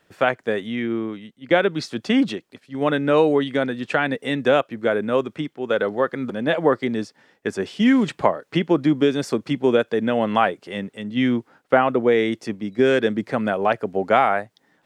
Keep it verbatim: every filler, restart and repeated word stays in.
the fact that you you got to be strategic. If you want to know where you're gonna you're trying to end up, you've got to know the people that are working. The networking is is a huge part. People do business with people that they know and like, and and you found a way to be good and become that likable guy